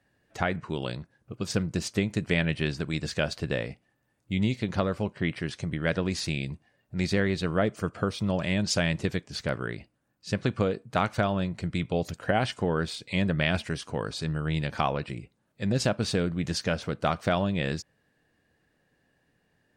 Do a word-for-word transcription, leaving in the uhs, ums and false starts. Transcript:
tide pooling, but with some distinct advantages that we discussed today. Unique and colorful creatures can be readily seen, and these areas are ripe for personal and scientific discovery. Simply put, dock fouling can be both a crash course and a master's course in marine ecology. In this episode, we discuss what dock fouling is,